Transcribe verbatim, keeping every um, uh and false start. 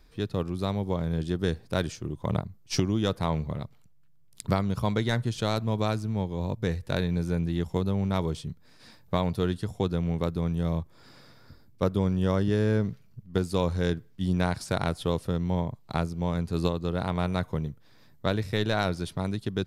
تا روزم رو با انرژی بهتری شروع کنم شروع یا تموم کنم. و میخوام بگم که شاید ما بعضی موقع ها بهترین زندگی خودمون نباشیم و اونطوری که خودمون و دنیا و دنیای به ظاهر بی‌نقص اطراف ما از ما انتظار داره عمل نکنیم، ولی خیلی ارزشمنده که